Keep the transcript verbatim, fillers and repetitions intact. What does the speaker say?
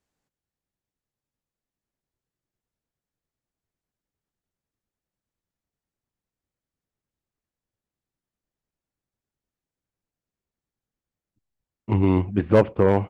مهم. بالظبط اه.